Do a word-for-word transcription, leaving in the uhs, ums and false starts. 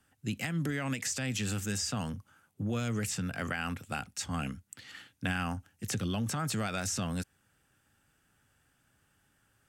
The embryonic stages of this song were written around that time. Now, it took a long time to write that song.